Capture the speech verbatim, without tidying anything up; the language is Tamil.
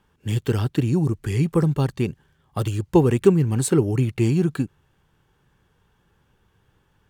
நேத்து ராத்திரி ஒரு பேய் படம் பார்த்தேன், அது இப்ப வரைக்கும் என் மனசுல ஓடிட்டே இருக்கு.